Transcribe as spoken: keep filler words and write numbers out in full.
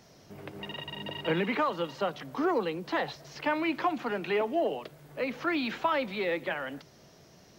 Only because of such grueling tests can we confidently award a free five-year guarantee.